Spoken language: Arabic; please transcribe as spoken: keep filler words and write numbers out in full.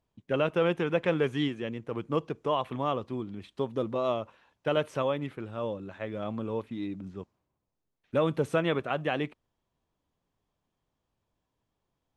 ثلاثة متر ده كان لذيذ يعني، انت بتنط بتقع في الماء على طول، مش تفضل بقى ثلاث ثواني في الهواء ولا حاجة يا عم، اللي هو فيه ايه بالظبط. لو انت الثانية بتعدي عليك.